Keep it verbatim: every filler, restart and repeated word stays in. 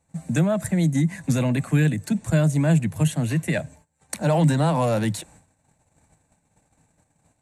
Demain après-midi, nous allons découvrir les toutes premières images du prochain G T A. Alors on démarre avec